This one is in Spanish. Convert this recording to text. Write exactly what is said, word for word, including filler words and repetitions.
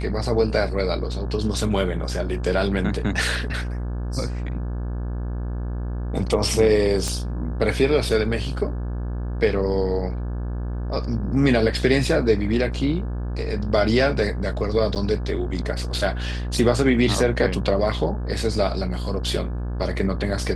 que vas a vuelta de rueda, los autos no se mueven, o sea, literalmente. Ok. Entonces, prefiero la Ciudad de México, pero ah, mira, la experiencia de vivir aquí eh, varía de, de acuerdo a dónde te ubicas. O sea, si vas a vivir Ah, ok. cerca de tu trabajo, esa es la, la mejor opción para que no tengas que